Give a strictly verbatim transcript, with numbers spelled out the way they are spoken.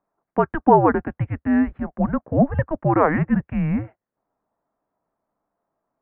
பட்டு பாவாடை கட்டிக்கிட்டு என் பொண்ணு கோவிலுக்கு போற அழகு இருக்கே.